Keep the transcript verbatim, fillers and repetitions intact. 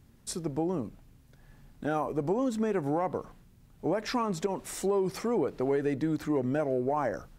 This is the balloon. Now, the balloon's made of rubber. Electrons don't flow through it the way they do through a metal wire.